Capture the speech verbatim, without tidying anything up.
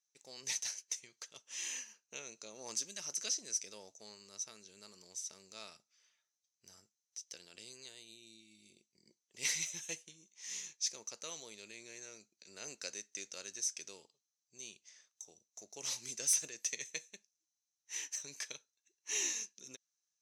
込んでたっていうかなんかもう自分で恥ずかしいんですけど、こんなさんじゅうななのおっさんがなんて言ったらいいな、恋愛恋愛しかも片思いの恋愛なんなんかでって言うとあれですけどにこう心を乱されてなんか